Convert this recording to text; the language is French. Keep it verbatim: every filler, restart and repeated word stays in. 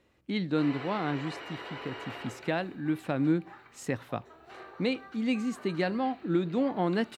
Il donne droit à un justificatif fiscal, le fameux CERFA. Mais il existe également le don en nature.